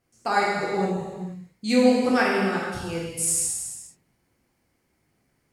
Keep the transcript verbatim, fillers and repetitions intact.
start doon yung, kunwari, yung mga kids.